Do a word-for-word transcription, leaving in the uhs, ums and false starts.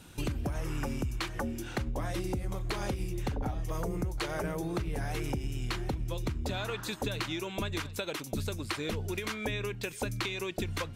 Guay, guay, más guay. Apa uno cara uri ai. Charo chucha hero majo saga tuk dosa guzero uri mero tersa kero chirpa